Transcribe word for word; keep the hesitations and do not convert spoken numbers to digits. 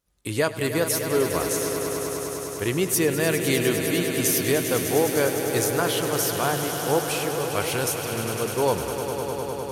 Я приветствую вас. Примите энергии любви и света Бога из нашего с вами общего божественного дома.